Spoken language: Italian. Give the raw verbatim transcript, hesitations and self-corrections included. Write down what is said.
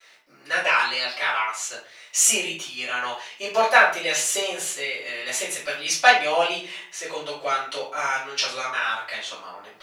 Nadal e Alcaraz si ritirano. Importanti le assenze, eh, le assenze per gli spagnoli, secondo quanto ha annunciato la Marca, insomma, un